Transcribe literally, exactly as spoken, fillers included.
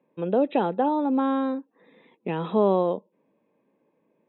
我们都找到了吗？然后